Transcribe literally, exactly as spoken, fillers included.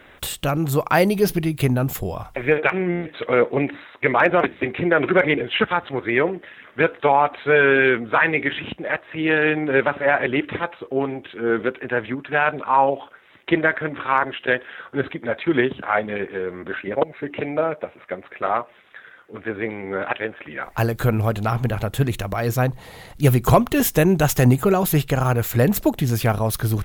dann so einiges mit den Kindern vor. Er wird dann mit äh, uns gemeinsam mit den Kindern rübergehen ins Schifffahrtsmuseum, wird dort äh, seine Geschichten erzählen, äh, was er erlebt hat und äh, wird interviewt werden auch. Kinder können Fragen stellen und es gibt natürlich eine äh, Bescherung für Kinder, das ist ganz klar. Und wir singen äh, Adventslieder. Alle können heute Nachmittag natürlich dabei sein. Ja, wie kommt es denn, dass der Nikolaus sich gerade Flensburg dieses Jahr rausgesucht